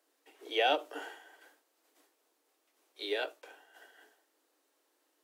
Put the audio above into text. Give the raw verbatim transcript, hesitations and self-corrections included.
Yep. Yep.